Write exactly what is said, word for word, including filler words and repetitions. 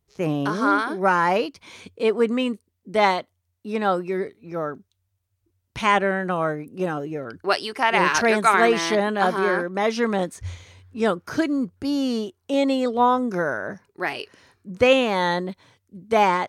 thing, uh-huh. right? It would mean that, you know, your your pattern or, you know, your what you cut your out, translation your of uh-huh. your measurements, you know, couldn't be any longer right. than that